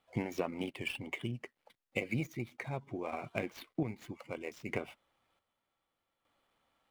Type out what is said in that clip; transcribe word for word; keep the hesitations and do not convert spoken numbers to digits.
Im Samnitischen Krieg erwies sich Capua als unzuverlässiger